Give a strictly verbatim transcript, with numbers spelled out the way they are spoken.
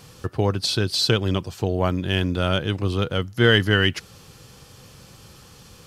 report. It's it's certainly not the full one, and uh, it was a, a very very